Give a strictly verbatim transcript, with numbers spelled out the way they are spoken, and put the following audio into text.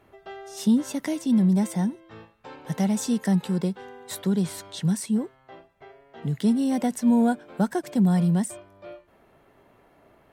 新社会人の皆さん、新しい環境でストレスきますよ。抜け毛や脱毛は若くてもあります。